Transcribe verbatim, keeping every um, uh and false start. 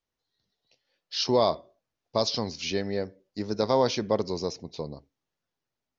"Szła, patrząc w ziemię, i wydawała się bardzo zasmucona."